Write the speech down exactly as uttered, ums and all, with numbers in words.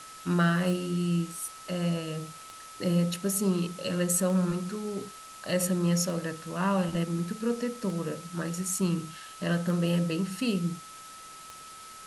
Mas, é, é, tipo assim, elas são muito. Essa minha sogra atual, ela é muito protetora, mas assim, ela também é bem firme.